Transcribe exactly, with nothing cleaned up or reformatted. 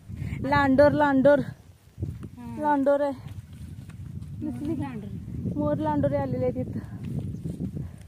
लांडोर लांडोर लांडोर आहे मोर लांडोरे आलेले आहेत तिथं.